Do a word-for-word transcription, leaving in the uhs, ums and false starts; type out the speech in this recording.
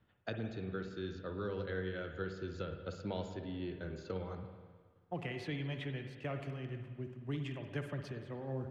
Edmonton versus a rural area versus a, a small city and so on. Okay, so you mentioned it's calculated with regional differences or, or